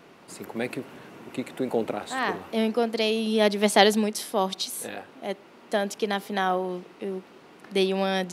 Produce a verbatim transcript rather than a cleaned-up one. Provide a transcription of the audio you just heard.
Assim, como é que, o que, que tu encontraste ah, por lá? Eu encontrei adversários muito fortes. É. É, tanto que na final eu dei uma